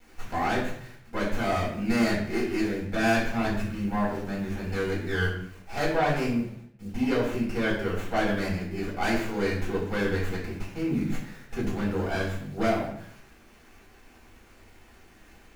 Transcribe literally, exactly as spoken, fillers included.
five. But uh, man, it is a bad time to be Marvel Avengers and know that your headlining D L C character of Spider-Man is isolated to a player base that continues to dwindle as well.